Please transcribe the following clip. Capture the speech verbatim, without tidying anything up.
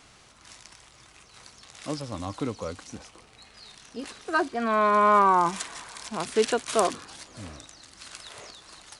あずささんの握力はいくつですか？いくつだっけな、忘れちゃった。うん、